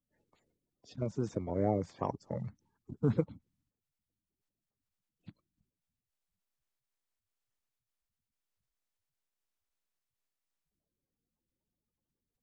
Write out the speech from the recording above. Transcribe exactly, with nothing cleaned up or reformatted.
像是什么样的小虫？